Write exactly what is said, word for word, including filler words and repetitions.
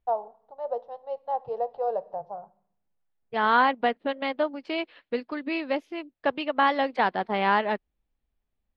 बताओ, तुम्हें बचपन में इतना अकेला क्यों लगता था? यार बचपन में तो मुझे बिल्कुल भी वैसे कभी कभार लग जाता था यार।